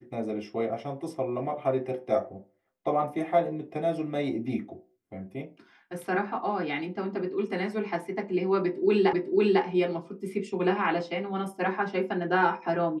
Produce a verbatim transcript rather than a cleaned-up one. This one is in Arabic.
تتنازل شوي عشان تصلوا لمرحلة ترتاحوا، طبعًا في حال إنه التنازل ما يأذيكم، فهمتِ؟ الصراحة آه، يعني أنت وأنت بتقول تنازل حسّيتك اللي هو بتقول لأ، بتقول لأ هي المفروض تسيب شغلها علشانه، وأنا الصراحة شايفة إن ده حرام.